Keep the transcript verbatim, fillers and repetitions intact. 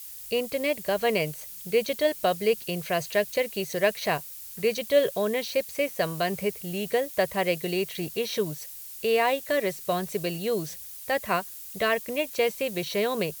internet governance, digital public infrastructure की सुरक्षा, digital ownership से संबंधित लीगल तथा रेगुलेटरी इशूज़, ए आई का रिस्पॉन्सिबल यूज़ तथा डार्कनेट जैसे विषयों में